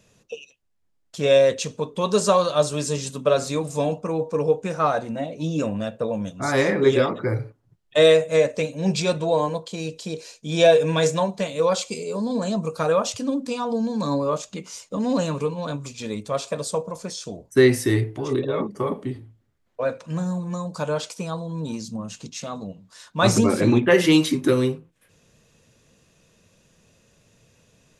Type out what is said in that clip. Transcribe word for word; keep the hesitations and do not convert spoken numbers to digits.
Que é tipo, todas a- as Wizards do Brasil vão pro, pro Hopi Hari, né? Iam, né, pelo menos. Ah, é? E Legal, cara. é, é, tem um dia do ano que, que e é, mas não tem, eu acho que, eu não lembro, cara, eu acho que não tem aluno, não, eu acho que, eu não lembro, eu não lembro direito, eu acho que era só professor. Sei, sei. Pô, Acho que legal, era- top. ou é- não, não, cara, eu acho que tem aluno mesmo, eu acho que tinha aluno. Mas Nossa, é enfim, muita gente então, hein?